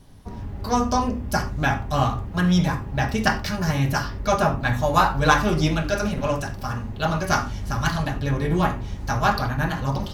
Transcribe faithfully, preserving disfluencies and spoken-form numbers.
ก็ต้องจัดแบบเออมันมีแบบแบบที่จัดข้างในจ้ะก็จะหมายความว่าเวลาที่เรายิ้มมันก็จะไม่เห็นว่าเราจัดฟันแล้วมันก็จะสามารถทำแบบเร็วได้ด้วยแต่ว่าก่อนหน้านั้นอ่ะเราต้อง